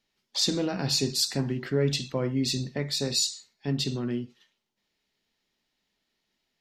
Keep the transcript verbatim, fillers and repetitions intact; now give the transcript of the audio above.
Similar acids can be created by using excess antimony.